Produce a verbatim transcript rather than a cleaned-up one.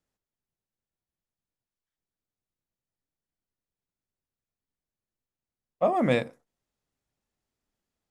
Ah ouais, mais